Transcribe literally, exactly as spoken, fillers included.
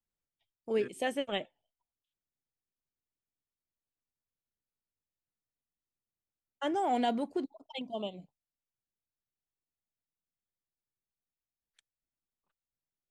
Oui, ça c'est vrai. Ah non, on a beaucoup de montagnes quand même.